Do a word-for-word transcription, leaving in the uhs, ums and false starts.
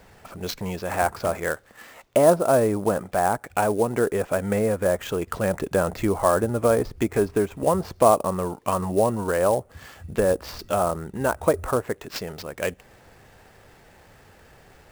I'm just going to use a hacksaw here. As I went back, I wonder if I may have actually clamped it down too hard in the vise, because there's one spot on the on one rail that's um, not quite perfect, it seems like. I